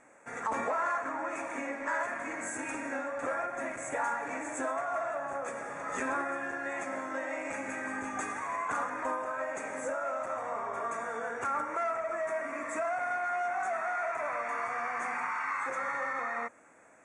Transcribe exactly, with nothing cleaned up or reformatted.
I'm wide awake and I can see the perfect sky is tall. You're a little late, I'm already tall. I'm already tall.